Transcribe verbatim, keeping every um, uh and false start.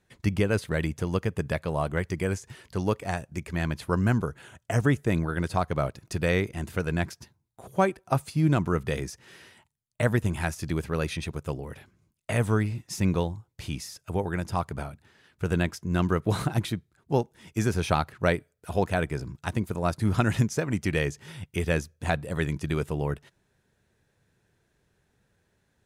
to get us ready to look at the Decalogue, right? To get us to look at the commandments. Remember, everything we're going to talk about today and for the next quite a few number of days, everything has to do with relationship with the Lord. Every single piece of what we're going to talk about for the next number of, well, actually, well, is this a shock, right? The whole catechism. I think for the last two hundred seventy-two days, it has had everything to do with the Lord.